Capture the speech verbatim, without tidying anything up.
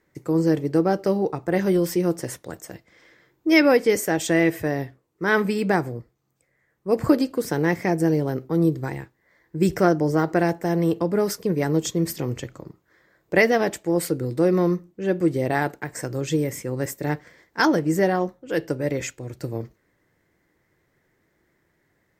konzervy do batohu a prehodil si ho cez plece. Nebojte sa, šéfe, mám výbavu. V obchodíku sa nachádzali len oni dvaja. Výklad bol zaprataný obrovským vianočným stromčekom. Predavač pôsobil dojmom, že bude rád, ak sa dožije Silvestra, ale vyzeral, že to berie športovo.